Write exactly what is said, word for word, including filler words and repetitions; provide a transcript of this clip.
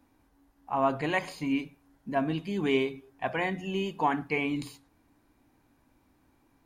Our galaxy, the Milky Way, apparently contains